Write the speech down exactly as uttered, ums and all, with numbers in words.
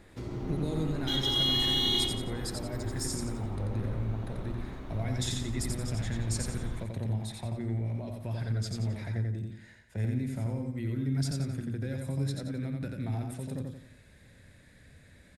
مجرد ان انا عايز اخلي شكل جسمي كويس، او عايز اخس من المنطقه دي او المنطقه دي، او عايز اشد جسمي مثلا عشان اسافر فتره مع اصحابي وابقى في بحر مثلا والحاجات دي، فاهمني؟ فهو بيقول لي مثلا في البدايه خالص قبل ما ابدا معاه الفتره